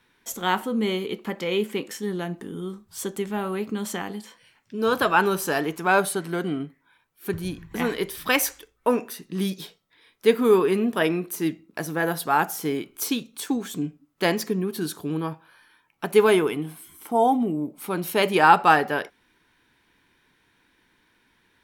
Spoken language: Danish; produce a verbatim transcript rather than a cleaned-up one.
straffet med et par dage i fængsel eller en bøde. Så det var jo ikke noget særligt. Noget, der var noget særligt, det var jo så lønnen. Fordi ja. sådan et friskt, ungt lig, det kunne jo indbringe til, altså hvad der svarer til ti tusind danske nutidskroner. Og det var jo en formue for en fattig arbejder.